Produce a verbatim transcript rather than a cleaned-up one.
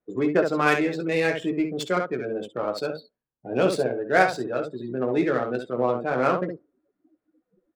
Because we've got some ideas that may actually be constructive in this process. I know Senator Grassley does, because he's been a leader on this for a long time. I don't think